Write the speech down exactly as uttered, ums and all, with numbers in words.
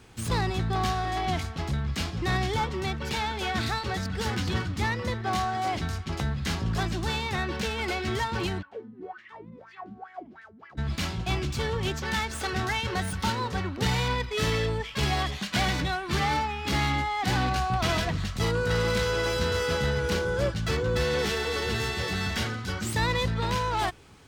Sonny boy, now let me tell you how much good you've done me, boy. Cause when I'm feeling low, you into each life some rain must fall, but with you here, there's no rain at all. Ooh, ooh, Sonny boy.